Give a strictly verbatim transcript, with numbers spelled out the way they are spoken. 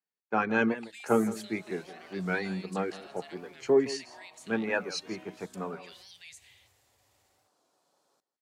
Dynamic cone speakers remain the most popular choice. Many other speaker technologies